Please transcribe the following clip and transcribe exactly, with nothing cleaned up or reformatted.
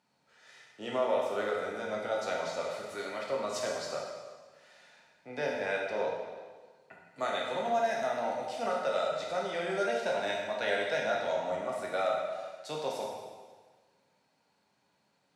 今はそれが全然なくなっちゃいました。普通の人になっちゃいました。でえっとまあね、このままねあの大きくなったら時間に余裕ができたらねまたやりたいなとは思いますが、ちょっとそ